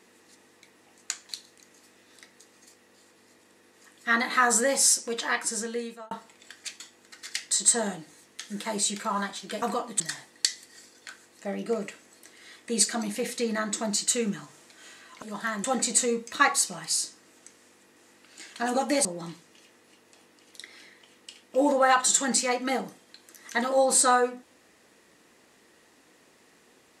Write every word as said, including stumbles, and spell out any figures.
And it has this, which acts as a lever to turn, in case you can't actually get... I've got the there. Very good. These come in fifteen and twenty-two mil. Your hand, twenty-two pipe splice. And I've got this one. All the way up to twenty-eight mil. And also